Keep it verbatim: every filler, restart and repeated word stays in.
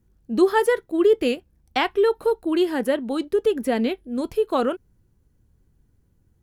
দুহাজার কুড়িতে এক লক্ষ কুড়ি হাজার বৈদ্যুতিক যানের নথিকরণ